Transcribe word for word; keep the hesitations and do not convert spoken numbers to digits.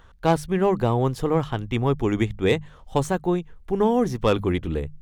কাশ্মীৰৰ গাঁও অঞ্চলৰ শান্তিময় পৰিৱেশটোৱে সঁচাকৈ পুনৰ জীপাল কৰি তোলে।